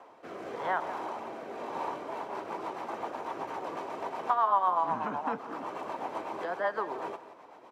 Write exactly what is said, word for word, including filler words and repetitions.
Yeah.哦，不要再录了。